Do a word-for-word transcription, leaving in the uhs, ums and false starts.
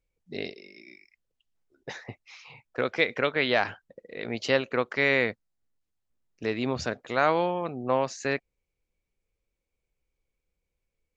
Eh, creo que, creo que ya. Eh, Michelle, creo que le dimos al clavo. No sé